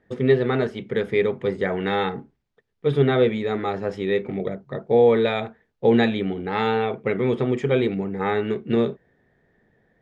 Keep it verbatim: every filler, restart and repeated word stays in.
Los fines de semana sí prefiero pues ya una, pues una bebida más así de como la Coca-Cola o una limonada. Por ejemplo, me gusta mucho la limonada. No, no,